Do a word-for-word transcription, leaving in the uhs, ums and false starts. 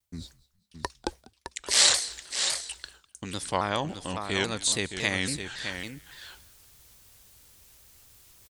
On the file, okay, let's say pain.